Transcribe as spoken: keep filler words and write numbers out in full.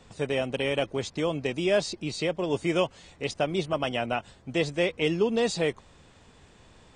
de Andrea era cuestión de días y se ha producido esta misma mañana. Desde el lunes... Eh,